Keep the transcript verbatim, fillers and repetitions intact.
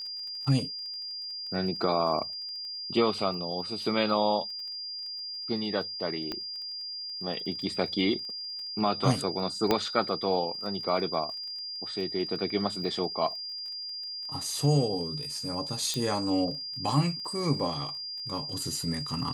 はい。何か、りょうさんのおすすめの国だったり、まあ、行き先、まあ、あとははい。そこの過ごし方と何かあれば教えていただけますでしょうか？あ、そうですね。私、あの、バンクーバーがおすすめかな